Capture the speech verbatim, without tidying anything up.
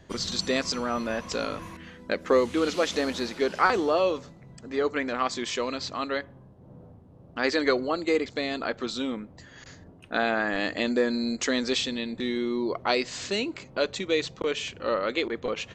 was just dancing around that uh, that probe, doing as much damage as he could. I love the opening that Hasu's showing us, Andre. Uh, he's going to go one gate expand, I presume, uh, and then transition into, I think, a two-base push, or a gateway push.